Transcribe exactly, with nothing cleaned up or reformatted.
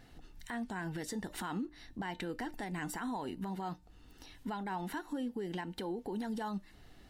an toàn vệ sinh thực phẩm, bài trừ các tệ nạn xã hội, vân vân. Vận động phát huy quyền làm chủ của nhân dân,